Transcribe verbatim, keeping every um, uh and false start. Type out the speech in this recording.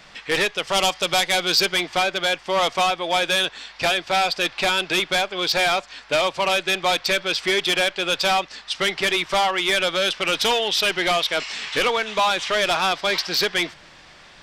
It hit the front off the back over Zipping Faith about four or five away then. Came fast at Khan. Deep out there was Houth. They were followed then by Tempest Fugit out to the tail. Spring Kitty, Fiery Universe, but it's all Super Oscar. It'll win by three and a half lengths to Zipping